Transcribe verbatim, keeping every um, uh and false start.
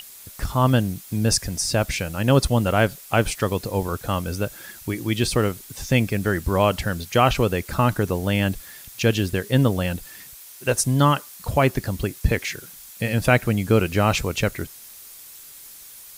a common misconception, I know it's one that I've I've struggled to overcome, is that we, we just sort of think in very broad terms. Joshua, they conquer the land. Judges, they're in the land. That's not quite the complete picture. In fact, when you go to Joshua chapter